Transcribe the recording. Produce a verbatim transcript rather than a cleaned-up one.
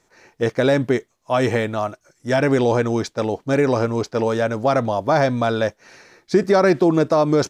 Ehkä lempiaiheinaan järvilohenuistelu, merilohenuistelu on jäänyt varmaan vähemmälle. Sitten Jari tunnetaan myös